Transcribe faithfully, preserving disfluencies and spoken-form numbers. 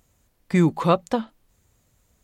Gyukopter